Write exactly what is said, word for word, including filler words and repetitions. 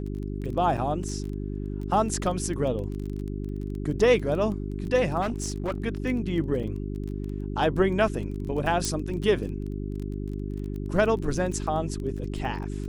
Goodbye, Hans. Hans comes to Gretel. Good day, Gretel. Good day, Hans. What good thing do you bring? I bring nothing, but would have something given. Gretel presents Hans with a calf.